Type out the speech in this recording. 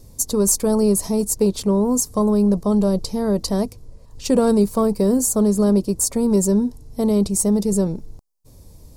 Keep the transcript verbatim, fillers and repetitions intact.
to Australia's hate speech laws following the Bondi terror attack should only focus on Islamic extremism and anti-Semitism.